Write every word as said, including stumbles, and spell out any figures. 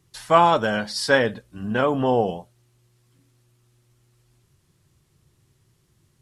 His father said no more.